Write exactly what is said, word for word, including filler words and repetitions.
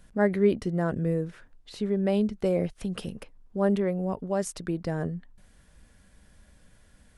Marguerite did not move. She remained there thinking, wondering what was to be done.